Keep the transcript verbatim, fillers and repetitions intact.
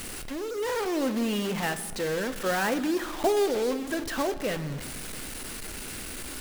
Know thee, Hester, for I behold the token.